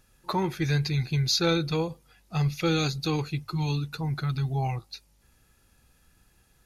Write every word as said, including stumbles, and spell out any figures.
Confident in himself though, and felt as though he could conquer the world.